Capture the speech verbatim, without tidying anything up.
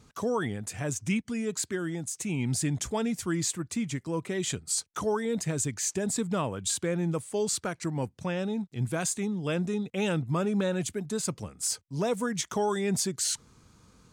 Corient has deeply experienced teams in twenty-three strategic locations. Corient has extensive knowledge spanning the full spectrum of planning, investing, lending, and money management disciplines. Leverage Corient's ex-